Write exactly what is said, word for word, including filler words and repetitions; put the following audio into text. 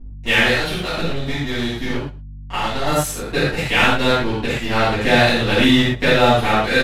يعني أنا شفت أكثر من فيديو يوتيوب عن ناس بتحكي عنك وبتحكي هذا كائن غريب كذا مش عارف إيه،